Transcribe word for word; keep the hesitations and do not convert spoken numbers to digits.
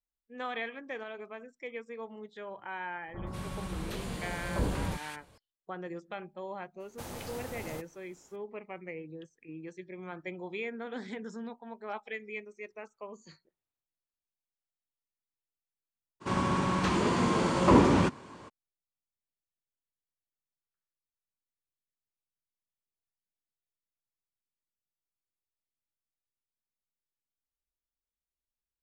No, realmente no. Lo que pasa es que yo sigo mucho a Luisito Comunica, a Juan de Dios Pantoja, todos esos youtubers de allá. Yo soy súper fan de ellos y yo siempre me mantengo viéndolos. Entonces uno como que va aprendiendo ciertas cosas.